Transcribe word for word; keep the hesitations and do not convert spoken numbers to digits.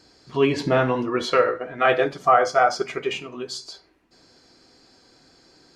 policeman on the reserve and identifies as a traditionalist.